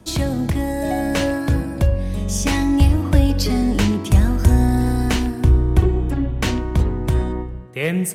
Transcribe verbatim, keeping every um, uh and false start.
首歌想念汇成一条河。点